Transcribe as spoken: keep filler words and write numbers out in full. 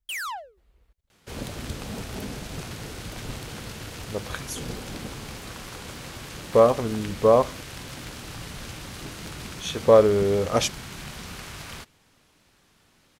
La pression. Il part, le mini part. Je sais pas, le H.